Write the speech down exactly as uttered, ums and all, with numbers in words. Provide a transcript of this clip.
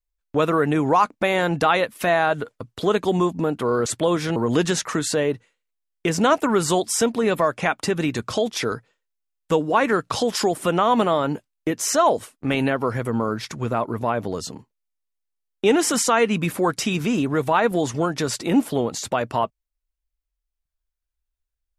Whether a new rock band, diet fad, a political movement, or explosion, a religious crusade, is not the result simply of our captivity to culture. The wider cultural phenomenon itself may never have emerged without revivalism. In a society before T V, revivals weren't just influenced by pop